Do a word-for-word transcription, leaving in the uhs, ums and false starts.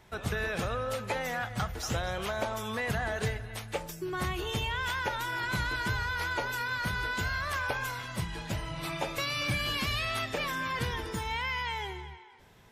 हो गया अफसाना मेरा रे माहिया, तेरे प्यार में